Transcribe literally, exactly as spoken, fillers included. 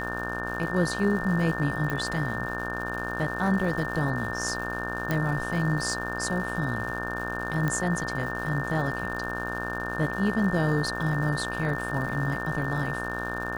It was you who made me understand that under the dullness there are things so fine and sensitive and delicate that even those I most cared for in my other life